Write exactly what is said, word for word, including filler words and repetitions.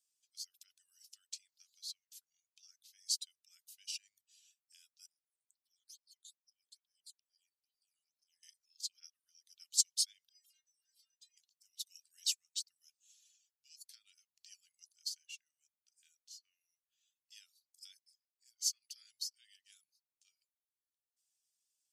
it was our February thirteenth episode, From Blackface to Blackfishing, and then Blackface Explained. I also had a really good episode same day, February thirteenth. It was called Race Runs Through It. Both kind of dealing with this issue, and, and so, yeah, I, sometimes, again, the